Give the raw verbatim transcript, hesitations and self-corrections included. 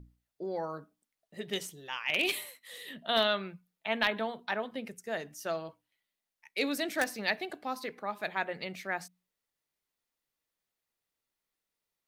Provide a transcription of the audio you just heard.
or this lie. um, and I don't, I don't think it's good. So it was interesting. I think Apostate Prophet had an interest